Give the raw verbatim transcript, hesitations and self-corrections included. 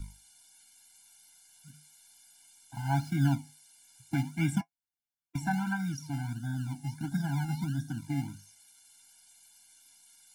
Ah, sí, no. Pues esa, esa no la he visto, la verdad. No, es creo que se llama Los Ilustrativos.